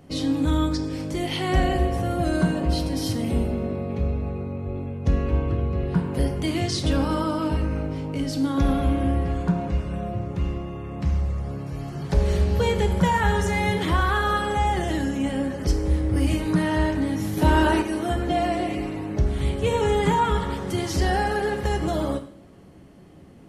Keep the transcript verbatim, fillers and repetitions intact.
This joy is mine. With a thousand hallelujahs, we magnify your name. You alone deserve the glory.